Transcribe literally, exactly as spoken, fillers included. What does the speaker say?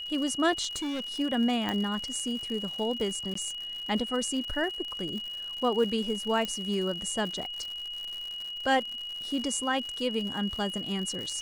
He was much too acute a man not to see through the whole business and to foresee perfectly what would be his wife's view of the subject. But he disliked giving unpleasant answers.